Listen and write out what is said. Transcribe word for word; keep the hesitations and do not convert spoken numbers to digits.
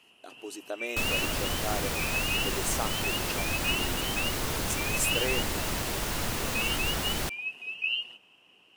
appositamente a ricercare delle sacche, diciamo, sinistrette.